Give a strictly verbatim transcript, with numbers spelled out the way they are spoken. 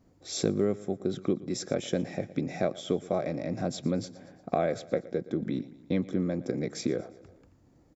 Several focus group discussions have been held so far and enhancements are expected to be implemented next year.